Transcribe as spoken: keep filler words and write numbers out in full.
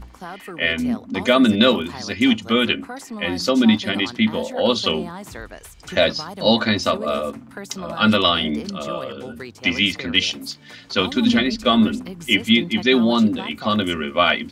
And the government knows it's a huge burden, and so many Chinese people also has all kinds of uh, uh, underlying uh, disease conditions. So to the Chinese government, if you, if they want the economy revived,